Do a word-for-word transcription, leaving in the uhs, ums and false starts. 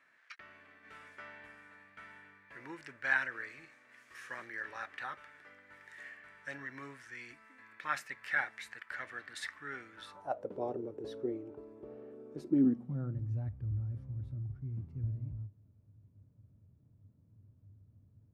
Remove the battery from your laptop, then remove the plastic caps that cover the screws at the bottom of the screen. This may require an X-Acto knife or some creativity.